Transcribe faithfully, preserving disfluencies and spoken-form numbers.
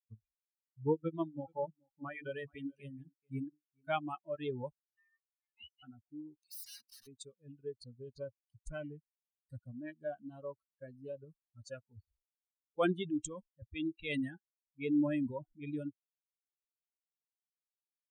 Buge mamoko mayudore e piny Kenya gin kama oriwo Nakuru, Kericho, Eldoret, Taveta, Kitale, Kakamega, Narok, Kajiado, Machakos. Kwan ji duto e piny Kenya gin moingo milion